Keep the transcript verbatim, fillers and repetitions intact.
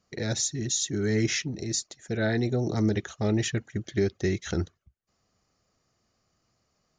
Association ist die Vereinigung amerikanischer Bibliotheken.